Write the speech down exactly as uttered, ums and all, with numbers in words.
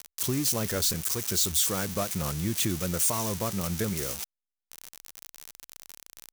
Please like us and click the subscribe button on YouTube and the follow button on Vimeo.